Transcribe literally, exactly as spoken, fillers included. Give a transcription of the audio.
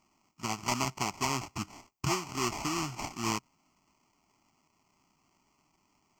dans vraiment sa place, puis progresser, là.